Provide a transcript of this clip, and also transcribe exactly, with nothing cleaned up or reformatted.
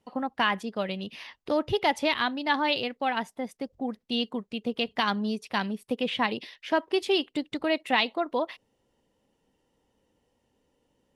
কখনো কাজই করেনি। তো ঠিক আছে, আমি না হয় এরপর আস্তে, আস্তে কুর্তি, কুর্তি থেকে কামিজ, কামিজ থেকে শাড়ি সবকিছুই একটু, একটু করে ট্রাই করব।